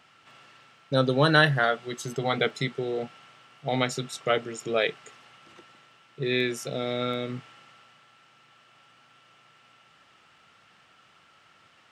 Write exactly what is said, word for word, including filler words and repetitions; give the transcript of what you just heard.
Now the one I have, which is the one that people, all my subscribers like, is um,